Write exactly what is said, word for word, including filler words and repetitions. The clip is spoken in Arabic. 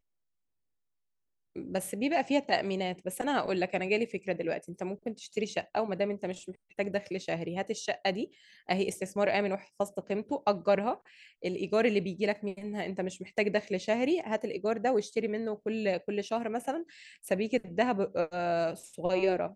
بس بيبقى فيها تأمينات. بس انا هقول لك، انا جالي فكرة دلوقتي. انت ممكن تشتري شقة، وما دام انت مش محتاج دخل شهري، هات الشقة دي اهي استثمار آمن وحفظت قيمته، أجرها. الإيجار اللي بيجي لك منها انت مش محتاج دخل شهري، هات الإيجار ده واشتري منه كل كل شهر مثلا سبيكة ذهب آه، صغيرة.